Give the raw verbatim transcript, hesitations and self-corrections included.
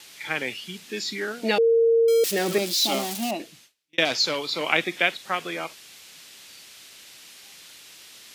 kind of heat this year. No, no big summer so, hit. Yeah, so so I think that's probably up.